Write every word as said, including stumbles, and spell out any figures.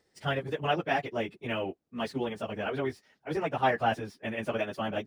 kind of, when I look back at like, you know, my schooling and stuff like that, I was always, I was in like the higher classes and, and stuff like that, and it's fine, but I